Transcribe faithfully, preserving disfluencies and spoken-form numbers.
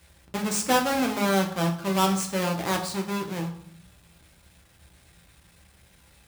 In discovering America, Columbus failed absolutely.